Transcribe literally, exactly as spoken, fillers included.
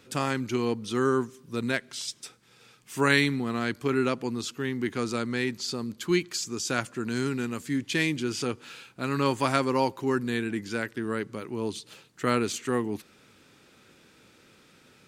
time to observe the next frame when I put it up on the screen because I made some tweaks this afternoon and a few changes. So I don't know if I have it all coordinated exactly right, but we'll try to struggle.